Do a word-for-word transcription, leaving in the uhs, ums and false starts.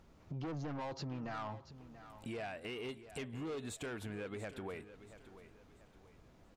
Give them all to me now. Yeah, it, it, it really disturbs me that we have to wait.